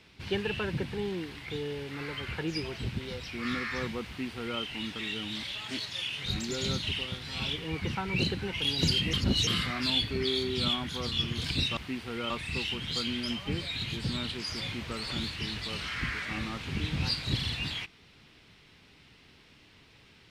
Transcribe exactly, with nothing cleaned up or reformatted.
केंद्र पर कितनी मतलब खरीदी हो चुकी है? केंद्र पर बत्तीस हज़ार कुंटल गेहूँ खरीदा जा चुका है। किसानों के कितने पंजीयन हुए? किसानों के यहाँ पर तीस हज़ार सौ कुछ पंजीयन थे, जिसमें से फिफ्टी परसेंट से ऊपर किसान आ चुके हैं।